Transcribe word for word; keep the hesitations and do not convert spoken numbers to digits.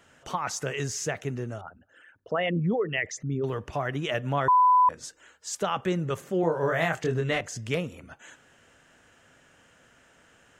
Pasta is second to none. Plan your next meal or party at Margaritas. Stop in before or after the next game.